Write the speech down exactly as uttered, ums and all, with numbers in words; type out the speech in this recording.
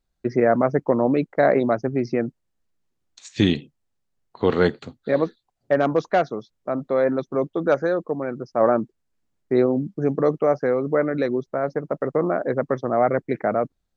electricidad más económica y más eficiente. Sí, correcto. Digamos, en ambos casos, tanto en los productos de aseo como en el restaurante. Si un, si un producto de aseo es bueno y le gusta a cierta persona, esa persona va a replicar a otra.